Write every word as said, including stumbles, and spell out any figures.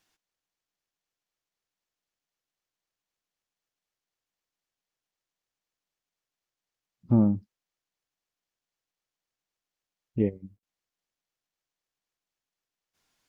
Hmm. Yeah.